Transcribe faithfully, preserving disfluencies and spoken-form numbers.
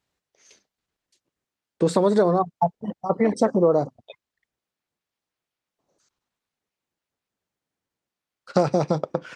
तो समझ रहे हो ना, काफी काफी अच्छा फील हो रहा है।